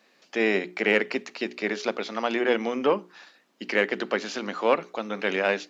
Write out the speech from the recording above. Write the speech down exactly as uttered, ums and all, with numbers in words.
de creer que, que, que eres la persona más libre del mundo y creer que tu país es el mejor, cuando en realidad es